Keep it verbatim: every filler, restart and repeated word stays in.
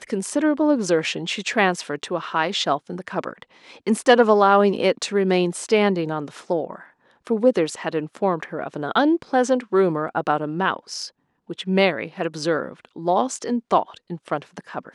With considerable exertion, she transferred to a high shelf in the cupboard, instead of allowing it to remain standing on the floor, for Withers had informed her of an unpleasant rumor about a mouse, which Mary had observed lost in thought in front of the cupboard.